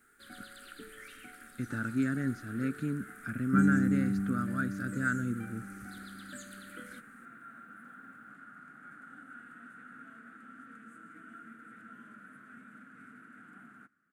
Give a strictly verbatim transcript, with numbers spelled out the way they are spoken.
Eta argiaren zaleekin harremana ere estuagoa izatea nahi dugu.